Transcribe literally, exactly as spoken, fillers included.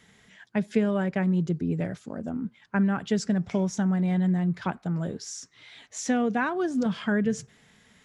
I feel like I need to be there for them. I'm not just going to pull someone in and then cut them loose. So that was the hardest